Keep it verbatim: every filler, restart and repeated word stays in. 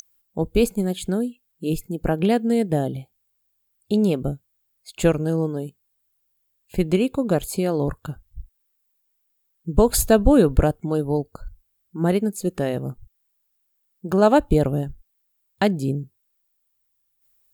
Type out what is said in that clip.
У песни ночной есть непроглядные дали и небо с черной луной. Федерико Гарсиа Лорка. Бог с тобою, брат мой волк. Марина Цветаева. Глава первая. Один.